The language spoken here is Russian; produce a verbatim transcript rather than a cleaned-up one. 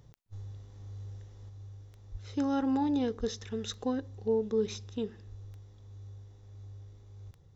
филармония костромской области